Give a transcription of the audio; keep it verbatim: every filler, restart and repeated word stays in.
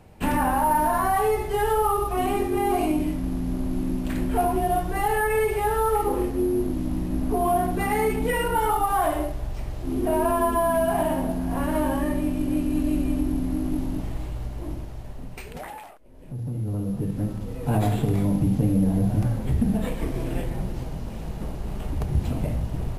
How you do, baby? I'm gonna marry you. Wanna make you my wife. Something's a little different. I actually won't be singing anything.